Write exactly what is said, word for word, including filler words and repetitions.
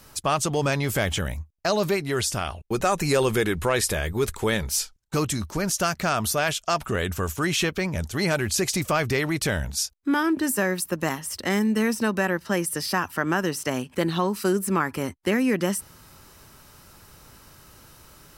Responsible manufacturing. Elevate your style without the elevated price tag with Quince. Go to quince.com slash upgrade for free shipping and three sixty-five day returns. Mom deserves the best, and there's no better place to shop for Mother's Day than Whole Foods Market. They're your destination.